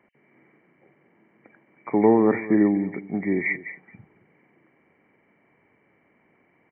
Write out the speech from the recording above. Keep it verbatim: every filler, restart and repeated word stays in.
кловерфилд десять